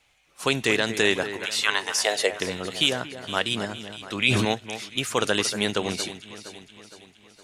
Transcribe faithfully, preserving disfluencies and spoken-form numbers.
Fue integrante de las comisiones de Ciencia y Tecnología, Marina, Turismo y Fortalecimiento Municipal.